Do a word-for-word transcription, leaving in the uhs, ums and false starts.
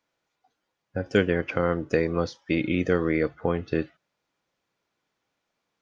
After their term they must be either reappointed